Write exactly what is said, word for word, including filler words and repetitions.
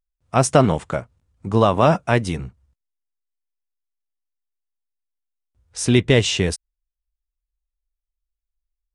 Остановка. Глава один. Слепящее